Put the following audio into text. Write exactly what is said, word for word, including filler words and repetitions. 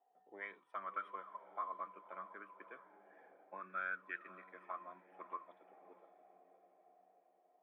Уэй саҥата аҕалан туттаран кэбиспитэ, уонна дьиэтинники хааман сурдурҕата турбута